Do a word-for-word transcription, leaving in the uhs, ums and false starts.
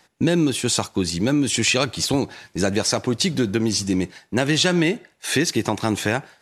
même M. Sarkozy, même M. Chirac, qui sont des adversaires politiques de, de mes idées, mais n'avaient jamais fait ce qu'il est en train de faire,